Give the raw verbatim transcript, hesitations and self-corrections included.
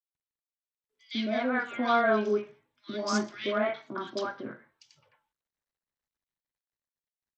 Never quarrel with one's bread and butter.